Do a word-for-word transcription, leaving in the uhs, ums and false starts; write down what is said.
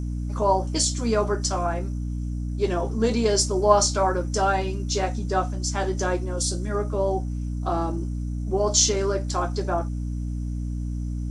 call History Over Time. You know, Lydia's The Lost Art of Dying, Jackie Duffin's How to Diagnose a Miracle, um, Walt Schalick talked about